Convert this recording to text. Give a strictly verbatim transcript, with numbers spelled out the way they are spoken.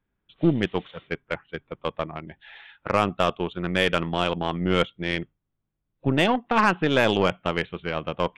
kummitukset sitten, sitten tota noin, niin rantautuu sinne meidän maailmaan myös, niin kun ne on vähän silleen luettavissa sieltä, että okei,